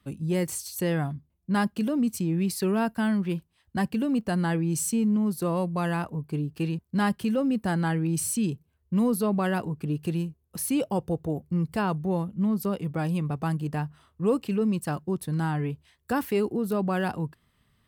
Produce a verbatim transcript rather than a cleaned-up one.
Yetz Seram na kilomita iri soro aka nri, na kilomita narị isii n'ụzọ gbara okirikiri, na kilomita narị isii n'ụzọ gbara okirikiri si ọpụpụ nke abụọ n'ụzọ Ibrahim Babangida ruo kilomita otu narị, gafee ụzọ gbara okirikiri